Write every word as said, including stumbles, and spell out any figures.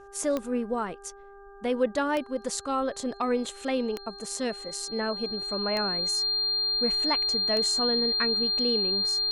silvery white. They were dyed with the scarlet and orange flaming of the surface, now hidden from my eyes, reflected those sullen and angry gleamings.